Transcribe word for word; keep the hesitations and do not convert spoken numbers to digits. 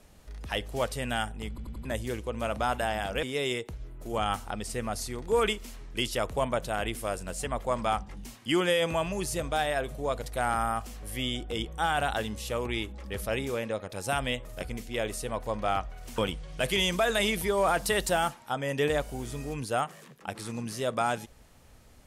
haikuwa tena ni, na hiyo ilikuwa mara baada ya yeye kuwa amesema sio goli, licha ya kwamba taarifa zinasema kwamba yule mwamuzi ambaye alikuwa katika V A R alimshauri referee waende wakatazame, lakini pia alisema kwamba goli. Lakini mbali na hivyo, Arteta ameendelea kuzungumza akizungumzia baadhi